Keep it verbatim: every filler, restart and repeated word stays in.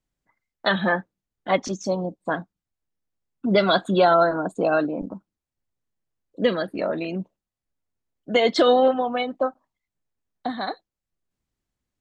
Ajá, a Chichén Itzá. Demasiado, demasiado lindo. Demasiado lindo. De hecho, hubo un momento, ajá.